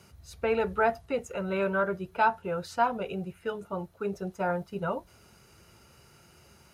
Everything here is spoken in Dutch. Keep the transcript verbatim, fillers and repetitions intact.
Spelen Brad Pitt en Leonardo DiCaprio samen in die film van Quentin Tarantino?